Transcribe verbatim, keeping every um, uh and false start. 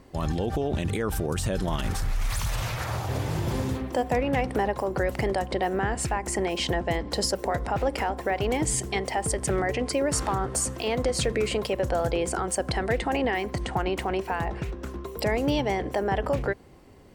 On local and Air Force headlines. The thirty-ninth Medical Group conducted a mass vaccination event to support public health readiness and test its emergency response and distribution capabilities on September twenty-ninth, twenty twenty-five. During the event, the medical group